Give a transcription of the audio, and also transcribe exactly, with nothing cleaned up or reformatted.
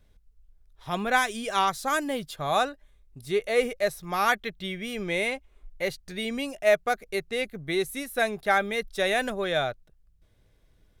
हमरा ई आशा नहि छल जे एहि स्मार्ट टीवीमे स्ट्रीमिंग ऐपक एतेक बेसी सङ्ख्यामे चयन होयत।